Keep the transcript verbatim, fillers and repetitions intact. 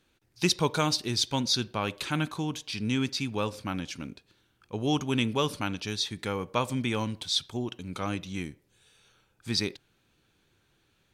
This podcast is sponsored by Canaccord Genuity Wealth Management, award-winning wealth managers who go above and beyond to support and guide you. Visit